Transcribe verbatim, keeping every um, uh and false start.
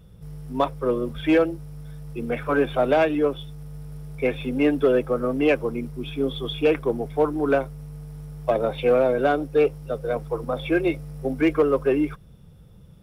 más producción y mejores salarios, crecimiento de economía con inclusión social como fórmula para llevar adelante la transformación y cumplir con lo que dijo